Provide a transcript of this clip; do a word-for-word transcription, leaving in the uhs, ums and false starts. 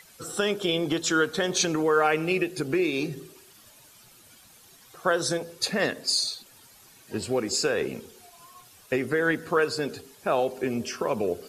thinking, get your attention to where I need it to be. Present tense is what he's saying. A very present help in trouble.